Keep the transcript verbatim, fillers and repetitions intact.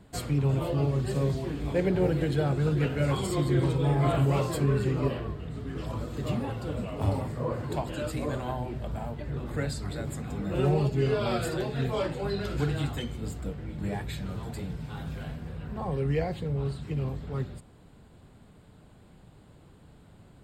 Speed on the floor, and so they've been doing a good job. They'll get better as the season goes along, the more opportunities they get. Did you have to uh, talk to the team at all about Chris, or is that something that... Always did. Yeah. What did you think was the reaction of the team? No, the reaction was, you know, like...